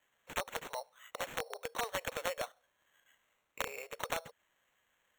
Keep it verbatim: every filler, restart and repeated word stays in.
לבדוק את עצמו, איפה הוא בכל רגע ורגע, נקודת